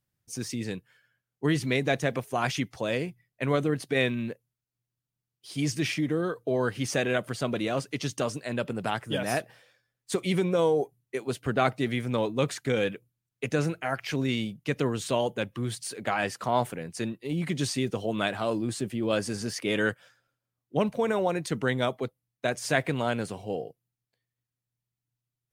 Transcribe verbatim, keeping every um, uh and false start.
this season where he's made that type of flashy play, and whether it's been he's the shooter or he set it up for somebody else, it just doesn't end up in the back of the yes. net. So even though it was productive, even though it looks good, it doesn't actually get the result that boosts a guy's confidence. And you could just see it the whole night, how elusive he was as a skater. One point I wanted to bring up with that second line as a whole.